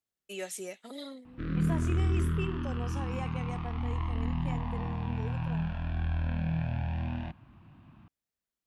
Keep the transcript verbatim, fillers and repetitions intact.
Y yo así de: "¡Ah!". ¿Es así de distinto? No sabía que había tanta diferencia entre uno y otro.